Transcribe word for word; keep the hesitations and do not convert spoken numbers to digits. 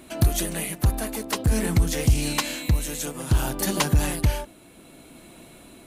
तुझे नहीं पता कि तू करे मुझे ही, मुझे जब हाथ लगाए